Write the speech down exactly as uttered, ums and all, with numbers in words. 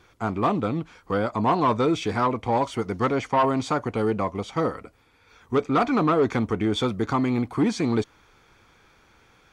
and London, where, among others, she held talks with the British Foreign Secretary Douglas Hurd. With Latin American producers becoming increasingly